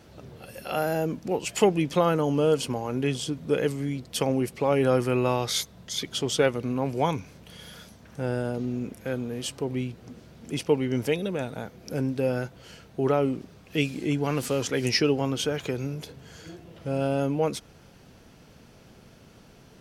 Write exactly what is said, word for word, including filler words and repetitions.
Um, what's probably playing on Merv's mind is that every time we've played over the last six or seven, I've won, um, and it's probably he's probably been thinking about that. And uh, although he, he won the first leg and should have won the second, um, once.